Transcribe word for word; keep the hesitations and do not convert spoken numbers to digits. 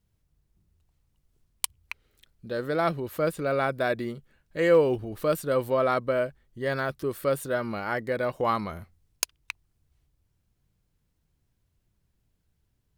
Ɖevi la ʋu fesre la da ɖi eye wòʋu fesrevɔ la be yena to fesre me age ɖe xɔa me.